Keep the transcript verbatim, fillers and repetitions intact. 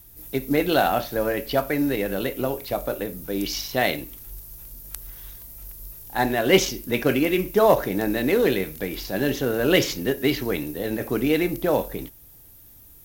At Medlouse, there were a chap in there, a little old chap that lived by his sign. And they, listened, they could hear him talking, and they knew he lived by his son, and so they listened at this window, and they could hear him talking.